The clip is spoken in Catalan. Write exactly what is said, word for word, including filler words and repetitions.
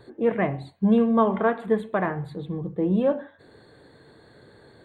I res, ni un mal raig d'esperança esmorteïa